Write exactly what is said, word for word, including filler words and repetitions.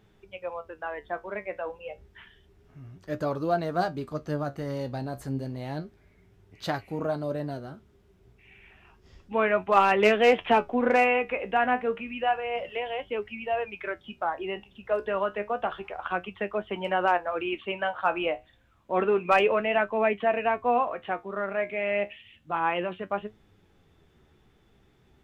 inek emoten dabe, txakurrek eta umien. Eta orduan eba, bikote bate banatzen denean, txakurra norena da? Bueno, pues legez, txakurrek danak eukibidabe, legez, eukibidabe mikrotxipa, identifikaute egoteko eta jakitzeko zeinena dan, hori zein dan Jabie. Orduan, bai onerako, bai txarrerako, txakurrorrek ba, edo ze paset